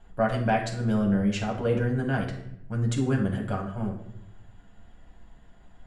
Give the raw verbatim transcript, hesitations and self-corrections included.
brought him back to the millinery shop later in the night, when the two women had gone home.